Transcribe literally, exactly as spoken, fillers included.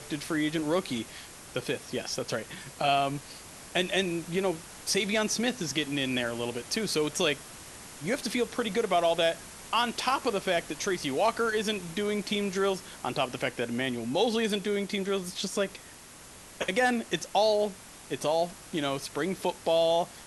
free agent rookie, the fifth. Yes, that's right. Um, and and you know, Savion Smith is getting in there a little bit too. So it's like you have to feel pretty good about all that. On top of the fact that Tracy Walker isn't doing team drills, on top of the fact that Emmanuel Mosley isn't doing team drills, it's just like, again, it's all, it's all, you know, spring football.